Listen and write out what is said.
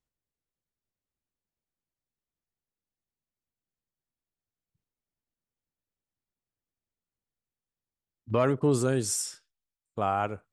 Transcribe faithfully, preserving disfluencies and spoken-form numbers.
Dorme com os anjos. Claro.